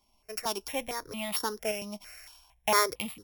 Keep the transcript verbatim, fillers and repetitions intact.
and try to kidnap me or something. And if